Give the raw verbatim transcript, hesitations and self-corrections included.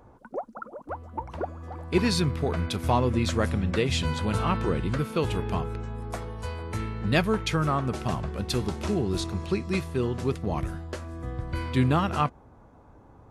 It is important to follow these recommendations when operating the filter pump. Never turn on the pump until the pool is completely filled with water. Do not operate